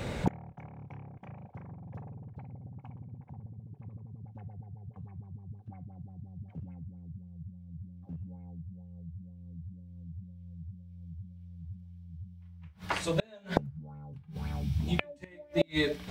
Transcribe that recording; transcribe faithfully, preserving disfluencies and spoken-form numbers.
So then you can take the